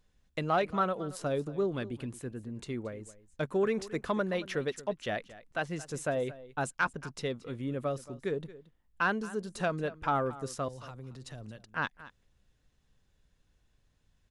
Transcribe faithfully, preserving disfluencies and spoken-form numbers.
In like manner also, the will may be considered in two ways, according to the common nature of its object, that is to say, as appetitive of universal good, and as the determinate power of the soul having a determinate act.